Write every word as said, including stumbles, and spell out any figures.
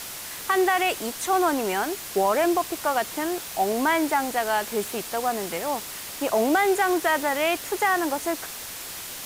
한 달에 이천 원이면 워렌 버핏과 같은 억만장자가 될 수 있다고 하는데요. 이 억만장자들에 투자하는 것을